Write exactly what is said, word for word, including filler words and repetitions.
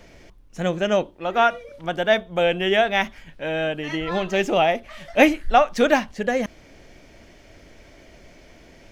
สนุกสนุกแล้วก็มันจะได้เบิร์นเยอะๆไงเออดีๆหุ่นสวยๆเอ้ยแล้วชุดอะชุดได้